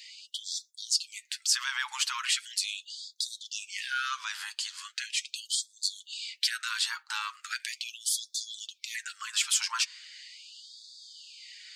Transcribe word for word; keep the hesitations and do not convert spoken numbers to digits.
Basicamente, você vai ver alguns teóricos que vão dizer que é do D N A, vai ver que vão ter outros que tem opções, que é da, da, do repertório infantil, do pai e da mãe das pessoas mais.